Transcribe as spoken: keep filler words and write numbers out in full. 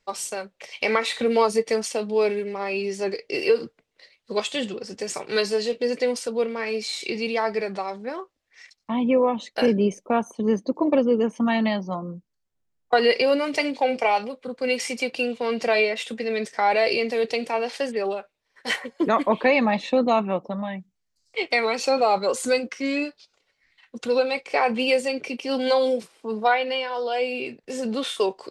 Nossa, é mais cremosa e tem um sabor mais. agra- Eu, eu gosto das duas, atenção, mas a japonesa tem um sabor mais, eu diria, agradável. Ai, eu acho que é Ah, disso, quase certeza. Tu compras a dessa maionese onde? olha, eu não tenho comprado porque o único sítio que encontrei é estupidamente cara e então eu tenho estado a fazê-la. Ah, ok, é mais saudável também. É mais saudável. Se bem que o problema é que há dias em que aquilo não vai nem à lei do soco.